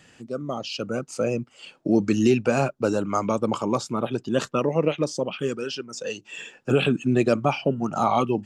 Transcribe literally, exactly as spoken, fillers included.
نجمع الشباب فاهم، وبالليل بقى بدل ما بعد ما خلصنا رحلة اليخت نروح الرحلة الصباحية بلاش المسائية، نروح نجمعهم ونقعدهم